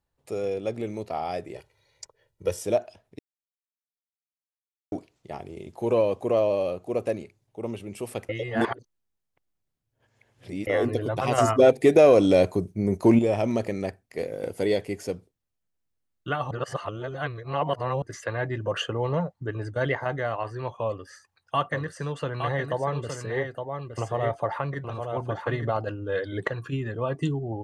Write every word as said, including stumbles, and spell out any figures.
لاجل المتعه عادي يعني. بس لا، يعني كرة كرة كرة تانية، كرة مش بنشوفها كتير. هي يعني انت كنت حاسس للأمانة. بقى بكده، ولا كنت من كل همك انك آه، فريقك يكسب؟ لا هو ده صح، لا ان نهبط انا وانت السنة دي لبرشلونة بالنسبة لي حاجة عظيمة خالص. اه كان نفسي خالص نوصل اه النهائي كان نفسي طبعا، نوصل بس ايه، النهائي طبعا، انا بس فر- ايه، فرحان جدا انا فخور فرحان بالفريق جدا. بعد ال- اللي كان فيه دلوقتي،